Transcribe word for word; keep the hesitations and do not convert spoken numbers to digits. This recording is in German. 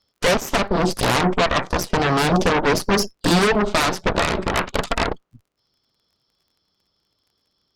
Deshalb muss die Antwort auf das Phänomen Terrorismus ebenfalls Parteiencharakter tragen.